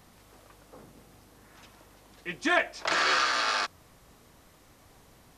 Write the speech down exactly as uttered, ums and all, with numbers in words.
Eject!